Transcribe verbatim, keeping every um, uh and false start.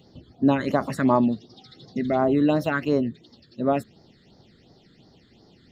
na ikakasama mo. Diba? Yun lang sa akin. Diba?